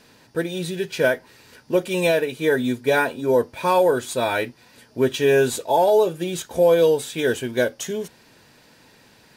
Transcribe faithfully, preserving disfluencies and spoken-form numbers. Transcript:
Pretty easy to check. Looking at it here, you've got your power side, which is all of these coils here. So we've got two